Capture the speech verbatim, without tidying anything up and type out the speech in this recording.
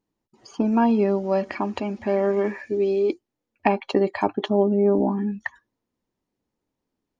Sima Yi welcomed Emperor Hui back to the capital Luoyang.